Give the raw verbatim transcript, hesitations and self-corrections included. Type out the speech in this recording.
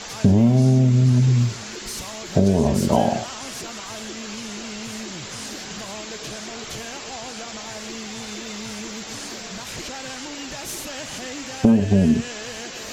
うーん、そうなんだ。うんうん。